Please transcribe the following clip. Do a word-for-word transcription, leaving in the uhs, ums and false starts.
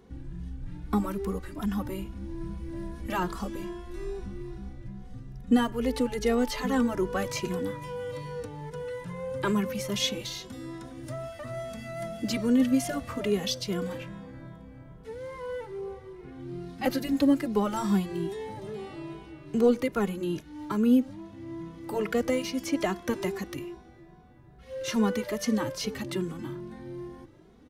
আমার উপর অভিমান হবে, রাগ হবে। না বলে চলে যাওয়া ছাড়া আমার উপায় ছিল না। আমার ভিসা শেষ, জীবনের ভিসাও ফুরিয়ে আসছে আমার। এতদিন তোমাকে বলা হয়নি, বলতে পারিনি। আমি কলকাতায় এসেছি ডাক্তার দেখাতে, সমাধির কাছে নাচ শেখার জন্য না।